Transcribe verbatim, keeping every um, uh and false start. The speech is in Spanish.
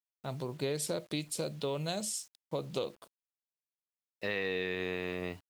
Hamburguesa, pizza, donas, hot dog. Eh,